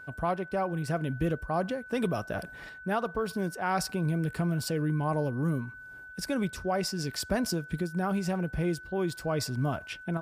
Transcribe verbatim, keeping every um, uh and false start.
a project out when he's having to bid a project. Think about that. Now the person that's asking him to come in and say remodel a room, it's going to be twice as expensive because now he's having to pay his employees twice as much. And